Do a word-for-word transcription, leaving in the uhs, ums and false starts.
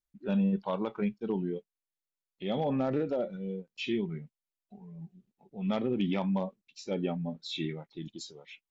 hani parlak renkler oluyor. E ama onlarda da e, şey oluyor. O- Onlarda da bir yanma, piksel yanma şeyi var, tehlikesi var.